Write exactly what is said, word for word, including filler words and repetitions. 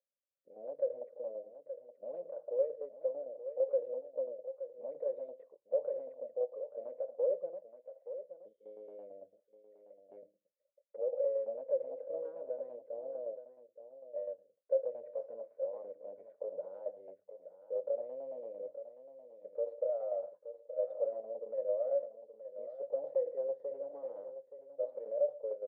muita gente com muita coisa, então pouca gente com muita gente, pouca gente com pouca, com muita coisa, né? E, e pou, é, muita gente com nada, né? Então, é, tanta gente passando fome, com dificuldade. Eu também, eu também se fosse para escolher um mundo melhor, isso com certeza seria uma das primeiras coisas